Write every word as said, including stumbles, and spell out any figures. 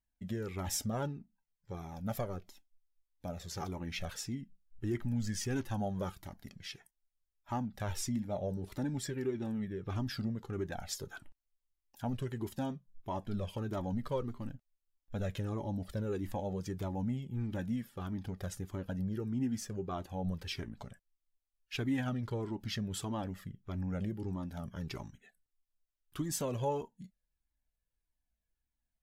دیگه رسما و نه فقط بر اساس علاقه شخصی به یک موزیسین تمام وقت تبدیل میشه. هم تحصیل و آموختن موسیقی رو ادامه میده و هم شروع میکنه به درس دادن. همونطور که گفتم با عبدالله خان دوامی کار میکنه و در کنار آموختن ردیف آوازی دوامی این ردیف و همینطور تصنیف‌های قدیمی رو مینویسه و بعدها منتشر میکنه. شبیه همین کار رو پیش موسی معروفی و نورعلی برومند هم انجام میده. تو این سالها